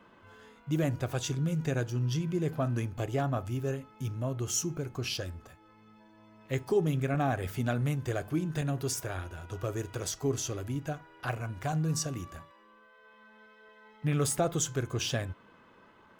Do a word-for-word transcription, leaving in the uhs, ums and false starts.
Diventa facilmente raggiungibile quando impariamo a vivere in modo supercosciente. È come ingranare finalmente la quinta in autostrada dopo aver trascorso la vita arrancando in salita. Nello stato supercosciente